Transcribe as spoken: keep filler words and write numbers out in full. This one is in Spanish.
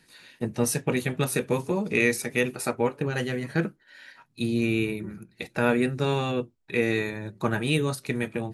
Entonces, por ejemplo, hace poco eh, saqué el pasaporte para ya viajar y estaba viendo eh, con amigos que me preguntaban